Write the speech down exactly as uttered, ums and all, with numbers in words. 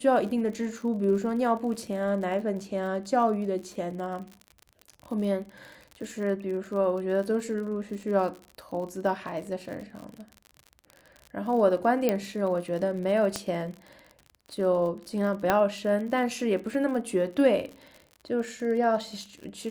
需要一定的支出，比如说尿布钱啊、奶粉钱啊、教育的钱呐、啊，后面就是比如说我觉得都是陆陆续续要投资到孩子身上的。然后我的观点是，我觉得没有钱就尽量不要生，但是也不是那么绝对，就是要其